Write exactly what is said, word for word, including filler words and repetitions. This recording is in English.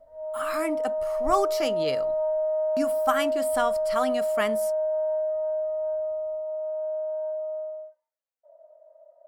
aren't approaching you. You find yourself telling your friends,